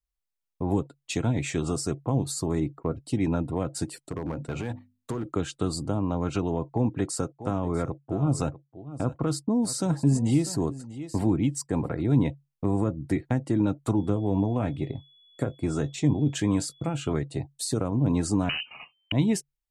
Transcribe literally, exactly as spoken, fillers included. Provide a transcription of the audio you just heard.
Вот вчера еще засыпал в своей квартире на двадцать втором этаже, только что с данного жилого комплекса Тауэр Плаза, а проснулся здесь вот, в Урицком районе, в отдыхательно-трудовом лагере. Как и зачем, лучше не спрашивайте, все равно не знаю. А есть